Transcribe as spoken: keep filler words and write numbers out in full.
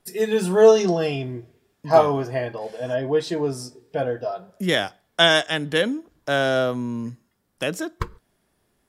It is really lame how yeah. it was handled, and I wish it was better done. Yeah, uh, and then um, that's it.